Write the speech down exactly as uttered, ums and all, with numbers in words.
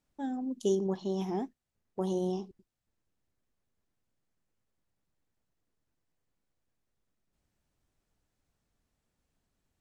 Không, chị mùa hè hả? Mùa hè.